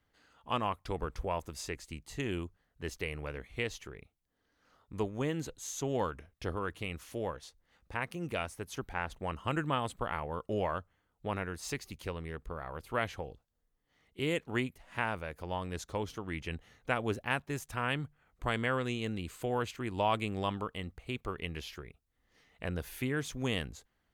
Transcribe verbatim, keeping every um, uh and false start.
On October twelfth of sixty-two, this day in weather history, the winds soared to hurricane force, packing gusts that surpassed one hundred miles per hour or one hundred sixty kilometers per hour threshold. It wreaked havoc along this coastal region that was at this time primarily in the forestry, logging, lumber, and paper industry. And the fierce winds